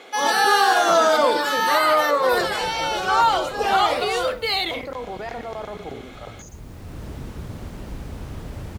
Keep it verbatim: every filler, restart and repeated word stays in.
Oh, you did it! Governo della Repubblica.